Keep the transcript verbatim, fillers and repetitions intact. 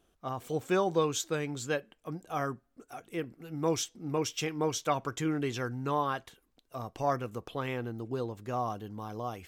uh, fulfill those things that are in most most most opportunities are not uh, part of the plan and the will of God in my life.